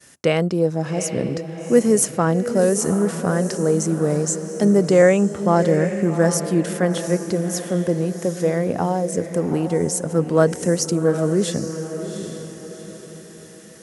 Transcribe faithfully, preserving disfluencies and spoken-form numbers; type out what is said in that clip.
dandy of a husband, with his fine clothes and refined lazy ways, and the daring plotter who rescued French victims from beneath the very eyes of the leaders of a bloodthirsty revolution.